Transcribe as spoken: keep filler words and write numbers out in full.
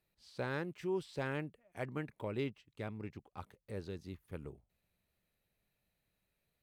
سین چھُ Saint Edmund college, کیمبرجُک اکھ اعزازی fellow.